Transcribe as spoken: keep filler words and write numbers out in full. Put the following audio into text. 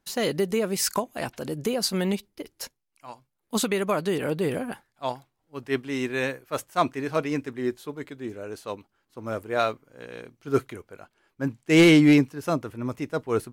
säger, det är det vi ska äta, det är det som är nyttigt. Ja. Och så blir det bara dyrare och dyrare. Ja, och det blir, fast samtidigt har det inte blivit så mycket dyrare som, som övriga eh, produktgrupperna. Men det är ju intressant, för när man tittar på det så